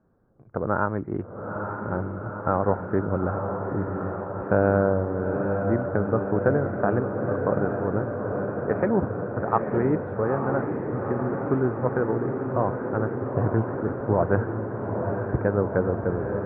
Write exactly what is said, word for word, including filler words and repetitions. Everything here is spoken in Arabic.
طب أنا أعمل إيه؟ يعني أروح فين والّا هاعمل إيه؟ فدي اللي كانت ضغط، وتاني اتعلمت من أخطاء الأسبوع ده. الحلو في عقليتي شوية إن أنا يمكن كل أسبوع كده باقول إيه، آه أنا استهبلت في الأسبوع ده في كذا وكذا وكذا.